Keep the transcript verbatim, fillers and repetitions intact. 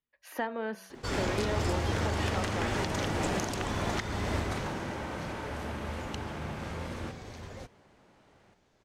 Samuel's career was cut short by injury.